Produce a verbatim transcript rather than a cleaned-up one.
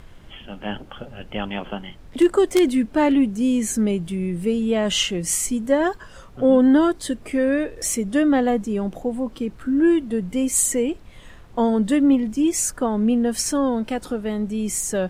ces vingt dernières années. Du côté du paludisme et du V I H sida, mmh. on note que ces deux maladies ont provoqué plus de décès en deux mille dix qu'en mille neuf cent quatre-vingt-dix.